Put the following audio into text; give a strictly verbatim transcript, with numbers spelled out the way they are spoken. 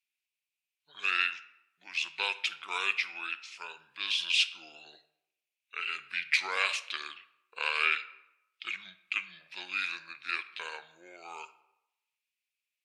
I was about to graduate from business school and be drafted. I didn't didn't believe in the Vietnam War.